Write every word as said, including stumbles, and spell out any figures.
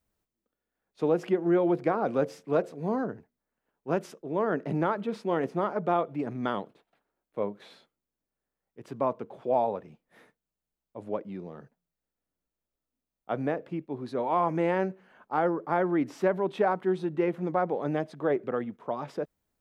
So let's get real with God. Let's, let's learn. Let's learn. And not just learn. It's not about the amount, folks. It's about the quality of what you learn. I've met people who say, oh man, I, I read several chapters a day from the Bible, and that's great, but are you processing